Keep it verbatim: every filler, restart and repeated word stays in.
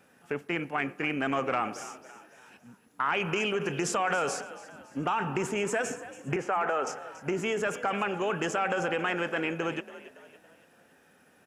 fifteen point three nanograms. I deal with disorders, not diseases, disorders. Diseases come and go, disorders remain with an individual.